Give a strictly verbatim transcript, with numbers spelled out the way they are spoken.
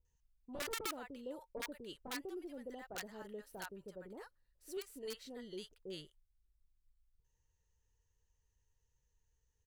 మొదటి వాటిల్లో ఒకటి పంతొమ్మిది వందల పదహారులో స్థాపించబడిన స్విస్ నేషనల్ లీగ్ ఎ.